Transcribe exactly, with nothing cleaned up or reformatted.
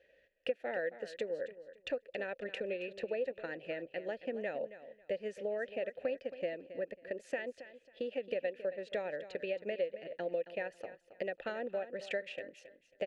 Giffard, the steward, took an opportunity to wait upon him and let him know that his lord had acquainted him with the consent he had given for his daughter to be admitted at Elmwood Castle, and upon what restrictions, that